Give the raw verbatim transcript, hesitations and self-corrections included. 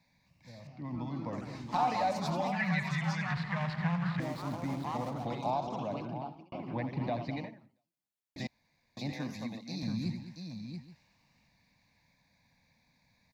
Doing balloon party. Howdy, I was wondering if you would discuss conversations being quote-unquote off the record when conducting an interview. Interviewee